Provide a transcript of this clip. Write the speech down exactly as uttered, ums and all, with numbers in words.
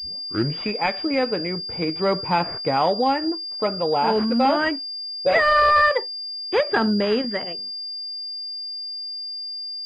She actually has a new Pedro Pascal one from The Last of Us. Oh my God! It's amazing.